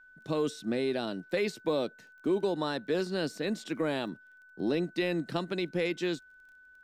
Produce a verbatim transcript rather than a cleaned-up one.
posts made on Facebook, Google My Business, Instagram, LinkedIn company pages,